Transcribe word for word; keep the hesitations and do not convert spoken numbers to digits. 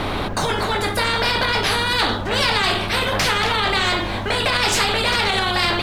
คุณควรจะจ้างแม่บ้านเพิ่มนี่อะไรให้ลูกค้ารอนานไม่ได้ใช้ไม่ได้เลยโรงแรม